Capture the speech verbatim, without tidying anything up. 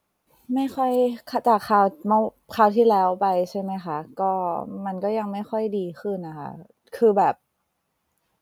ไม่ค่อย ค จากคราวเมื่อ คราวที่แล้วไปใช่ไหมคะ ก็ มันก็ยังไม่ค่อยดีขึ้นอะค่ะ คือแบบ